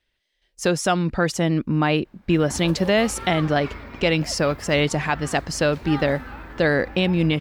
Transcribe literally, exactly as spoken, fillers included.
So some person might be listening to this and like getting so excited to have this episode be their their ammunition